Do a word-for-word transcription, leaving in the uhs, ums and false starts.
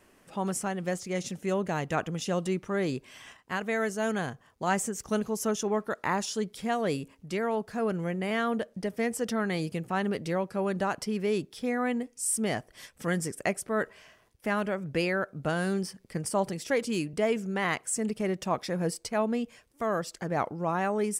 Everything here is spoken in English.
Homicide Investigation Field Guide, Doctor Michelle Dupree. Out of Arizona, licensed clinical social worker Ashley Kelly. Daryl Cohen, renowned defense attorney. You can find him at daryl cohen dot t v. Karen Smith, forensics expert, founder of Bare Bones Consulting. Straight to you, Dave Mack, syndicated talk show host. Tell me first about Riley's